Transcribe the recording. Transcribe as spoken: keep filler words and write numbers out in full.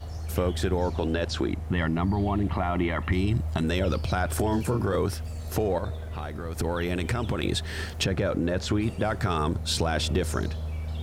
Folks at Oracle NetSuite, they are number one in cloud E R P, and they are the platform for growth for high growth oriented companies. Check out netsuite dot com slash different.